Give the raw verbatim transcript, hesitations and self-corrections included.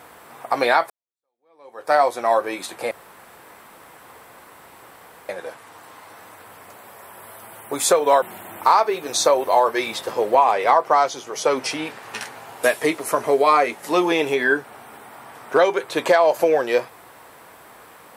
I mean, I've well over a thousand R Vs to Canada. We've sold our, I've even sold R Vs to Hawaii. Our prices were so cheap that people from Hawaii flew in here, drove it to California,